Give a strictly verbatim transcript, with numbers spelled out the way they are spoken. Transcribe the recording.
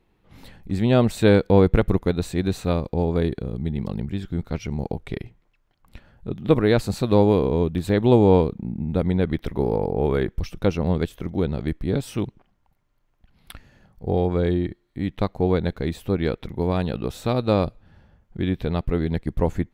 Izvinjavam se, ovaj, preporuka je da se ide sa ovaj, minimalnim rizikom i kažemo ok. Dobro, ja sam sad ovo disablovao da mi ne bi trgovao, ovaj, pošto kažem on već trguje na V P S-u. Ovaj, I tako ovo je neka istorija trgovanja do sada. Vidite, napravi neki profit